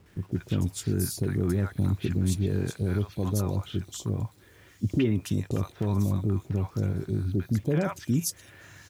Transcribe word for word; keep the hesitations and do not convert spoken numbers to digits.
dotyczący tego, jak nam się będzie rozpadała szybko i pięknie platforma, był trochę zbyt literacki,